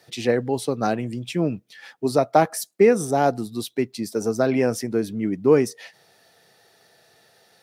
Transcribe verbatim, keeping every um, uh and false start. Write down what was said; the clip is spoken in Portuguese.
Jair Bolsonaro em vinte e um. Os ataques pesados dos petistas às alianças em dois mil e dois